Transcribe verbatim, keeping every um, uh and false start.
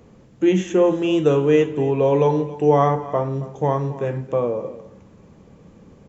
please show me the way to Loyang Tua Pek Kong Temple